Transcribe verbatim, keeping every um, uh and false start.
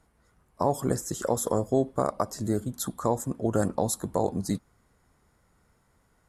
Auch lässt sich aus Europa Artillerie zukaufen oder in ausgebauten Siedlungen.